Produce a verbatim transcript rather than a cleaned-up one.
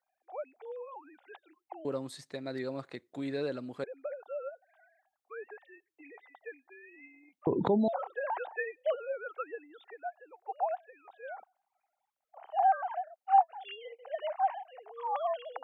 Por un sistema, digamos, que cuide de la mujer. ¿Cómo?